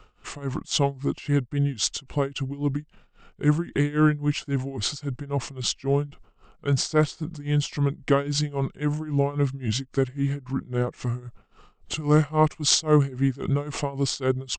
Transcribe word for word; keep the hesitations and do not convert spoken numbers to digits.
favourite song that she had been used to play to Willoughby, every air in which their voices had been oftenest joined, and sat at the instrument gazing on every line of music that he had written out for her, till her heart was so heavy that no farther sadness